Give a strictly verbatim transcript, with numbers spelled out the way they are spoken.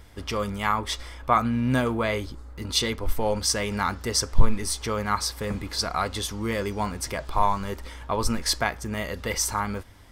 to join the house, but I'm no way in shape or form saying that I'm disappointed to join Asafin, because I just really wanted to get partnered. I wasn't expecting it at this time of